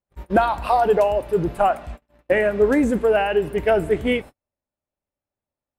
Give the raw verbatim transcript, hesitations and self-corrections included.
not hot at all to the touch. And the reason for that is because the heat